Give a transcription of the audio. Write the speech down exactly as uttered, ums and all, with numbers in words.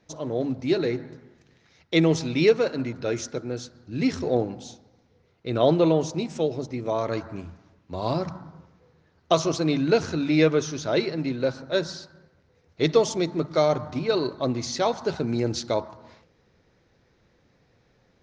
aan hom deel het, en ons lewe in die duisternis, lieg ons, en handel ons nie volgens die waarheid nie. Maar, as ons in die lig lewe soos hy in die lig is, het ons met mekaar deel aan dieselfde gemeenskap,